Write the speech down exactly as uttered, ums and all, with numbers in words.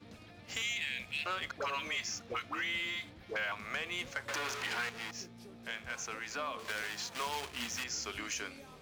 He and other economists agree there are many factors behind this, and as a result, there is no easy solution.